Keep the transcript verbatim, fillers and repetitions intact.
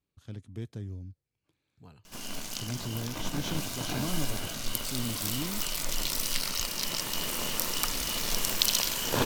חלק ב' היום. וואלה. כיוון שזה שני שנים כבר שמענו, אבל קצים מזינים.